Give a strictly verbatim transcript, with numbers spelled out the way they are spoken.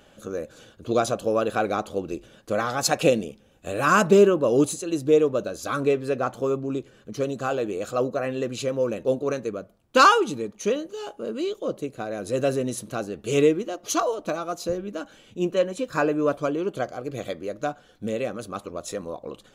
თუ გასათხოვარი ხარ გათხოვდი თუ რაღაცა ქენი რა ბერობა ოცი წლის ბერობა და ზანგებზე გათხოვებული ჩვენი ქალები ეხლა უკრაინელები შემოვლენ კონკურენტებად დავიჯდეთ ჩვენ და ვიყოთ იქ არა ზედაზენის მთაზე ბერები და გვსაუბროთ რაღაცეები და ინტერნეტში ქალები ვათვალიეროთ რა კარგი ფეხები აქვს და მე ამას მასტურბაცია მოვაყოლოთ